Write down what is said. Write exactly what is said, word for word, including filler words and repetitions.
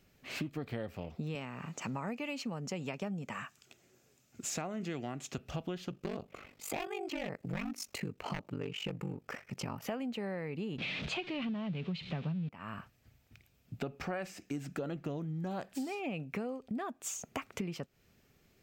Super careful. Yeah. 자, 마거릿이 먼저 이야기합니다. Salinger wants to publish a book. Salinger wants to publish a book. 그죠? Salinger이 책을 하나 내고 싶다고 합니다. The press is gonna go nuts. 네, go nuts. 딱 들리셨죠?